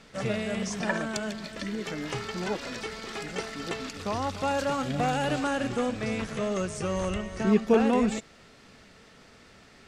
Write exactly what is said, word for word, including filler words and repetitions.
کافران بر مردم خود ظلم کم